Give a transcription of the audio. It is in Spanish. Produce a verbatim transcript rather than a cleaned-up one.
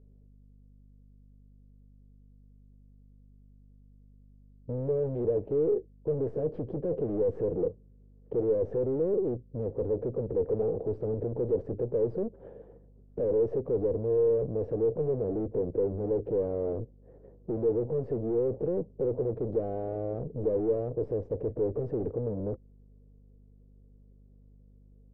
No, mira que cuando estaba chiquita quería hacerlo. Quería hacerlo y me acuerdo que compré como justamente un collarcito para eso, pero ese collar me, me salió como malito, entonces no le quedaba. Y luego conseguí otro, pero como que ya, ya había, o sea, hasta que pude conseguir como una